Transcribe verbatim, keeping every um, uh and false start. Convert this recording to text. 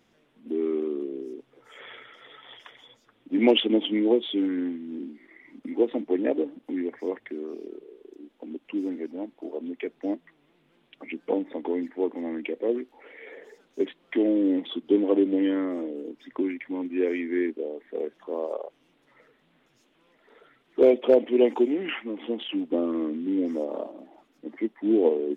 Le... Dimanche, ça annonce une grosse, une grosse empoignade où il va falloir que on mette tous les ingrédients pour ramener quatre points. Je pense encore une fois qu'on en est capable. Est-ce qu'on se donnera les moyens euh, psychologiquement d'y arriver? Ben, ça restera, ça restera un peu l'inconnu, dans le sens où ben nous on a un peu pour euh,